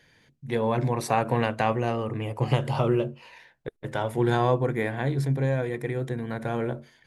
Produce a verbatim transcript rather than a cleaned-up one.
Yo almorzaba con la tabla, dormía con la tabla. Estaba fulgado porque ajá, yo siempre había querido tener una tabla.